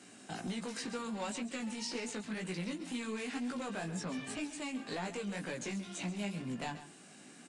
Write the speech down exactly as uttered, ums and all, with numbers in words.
미국 수도 워싱턴 디씨에서 보내드리는 비오에이 한국어 방송 생생 라디오 매거진 장량입니다.